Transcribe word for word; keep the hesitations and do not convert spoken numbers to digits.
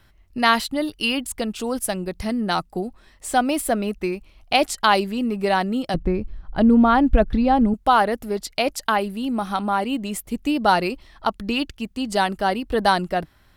National AIDS control ਸੰਗਠਨ NACO ਸਮੇਂ ਸਮੇਂ ਤੇ ਐੱਚਆਈਵੀ ਨਿਗਰਾਨੀ ਅਤੇ ਅਨੁਮਾਨ ਪ੍ਰਕਿਰਿਆ ਨੂੰ ਭਾਰਤ ਵਿੱਚ ਐੱਚਆਈਵੀ ਮਹਾਮਾਰੀ ਦੀ ਸਥਿਤੀ ਬਾਰੇ ਅਪਡੇਟ ਕੀਤੀ ਜਾਣਕਾਰੀ ਪ੍ਰਦਾਨ ਕਰਦਾ ਹੈ।